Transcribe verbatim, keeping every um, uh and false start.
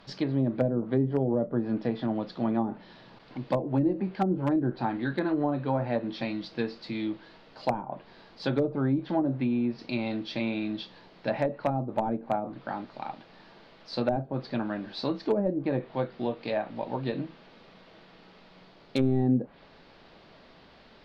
This gives me a better visual representation on what's going on. But when it becomes render time, you're going to want to go ahead and change this to cloud. So go through each one of these and change the head cloud, the body cloud, and the ground cloud. So that's what's going to render. So let's go ahead and get a quick look at what we're getting. And